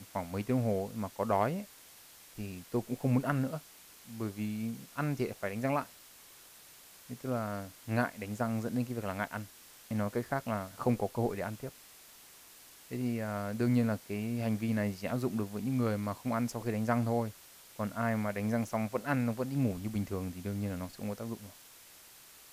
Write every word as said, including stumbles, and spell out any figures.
khoảng mấy tiếng đồng hồ mà có đói ấy, thì tôi cũng không muốn ăn nữa, bởi vì ăn thì phải đánh răng lại. Thế tức là ngại đánh răng dẫn đến cái việc là ngại ăn, hay nói cách khác là không có cơ hội để ăn tiếp. Thế thì uh, đương nhiên là cái hành vi này chỉ áp dụng được với những người mà không ăn sau khi đánh răng thôi. Còn ai mà đánh răng xong vẫn ăn, nó vẫn đi ngủ như bình thường thì đương nhiên là nó sẽ không có tác dụng rồi.